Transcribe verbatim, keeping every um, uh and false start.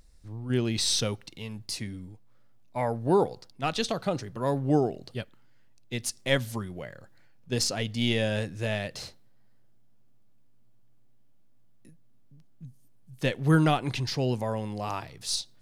really soaked into our world, not just our country, but our world. Yep. It's everywhere. This idea that that we're not in control of our own lives.